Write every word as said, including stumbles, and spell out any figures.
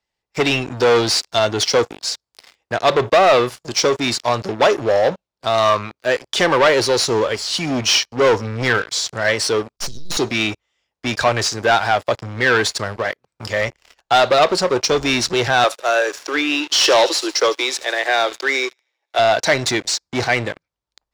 hitting those uh, those trophies. Now, up above the trophies on the white wall, um, camera right is also a huge row of mirrors, right? So also be be cognizant of that. I have fucking mirrors to my right, okay? Uh, but up on top of the trophies, we have uh, three shelves with trophies, and I have three uh, Titan tubes behind them.